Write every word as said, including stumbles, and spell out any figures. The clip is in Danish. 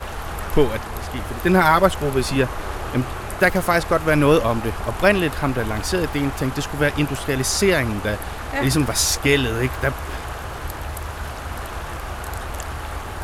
på, at det sker. Fordi den her arbejdsgruppe siger, jamen, der kan faktisk godt være noget om det. Oprindeligt ham, der lancerede ideen, tænkte, det skulle være industrialiseringen, der ja. ligesom var skældet, ikke? Der